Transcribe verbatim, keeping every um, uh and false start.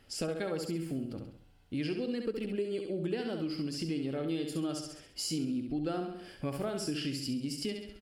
сорока восьми фунтам. Ежегодное потребление угля на душу населения равняется у нас семи пудам, во Франции шестидесяти,